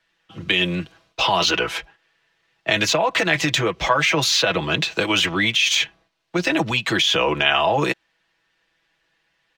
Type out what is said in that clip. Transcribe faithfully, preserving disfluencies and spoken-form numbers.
been positive. And it's all connected to a partial settlement that was reached within a week or so now.